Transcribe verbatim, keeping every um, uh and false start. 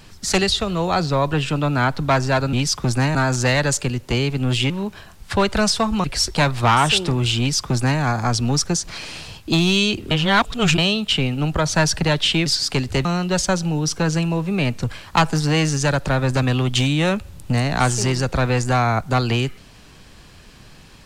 selecionou as obras de João Donato baseado nos discos, né, nas eras que ele teve, nos discos, foi transformando, que é vasto, Sim. os discos, né, as músicas, e já gente, num processo criativo que ele teve, mandando essas músicas em movimento. Às vezes era através da melodia, né, às Sim. vezes através da, da letra.